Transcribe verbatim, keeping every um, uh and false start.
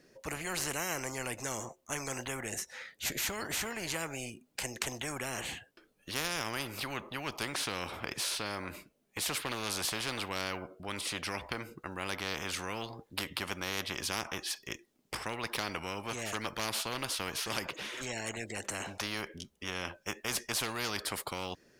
But if you're Zidane and you're like, no, I'm going to do this, sh- sure, surely Xavi can, can do that. Yeah, I mean, you would you would think so. It's um, it's just one of those decisions where once you drop him and relegate his role, g- given the age it is at, it's it probably kind of over yeah. for him at Barcelona. So it's like, yeah, I do get that. Do you? Yeah, it, it's it's a really tough call.